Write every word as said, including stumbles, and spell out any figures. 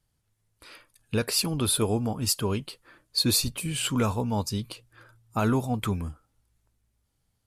L'action de ce roman historique se situe sous la Rome antique, à Laurentum.